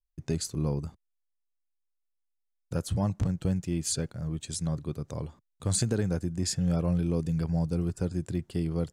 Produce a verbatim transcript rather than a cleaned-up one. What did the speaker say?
it takes to load. That's one point two eight seconds, which is not good at all. Considering that in this scene we are only loading a model with thirty-three K vert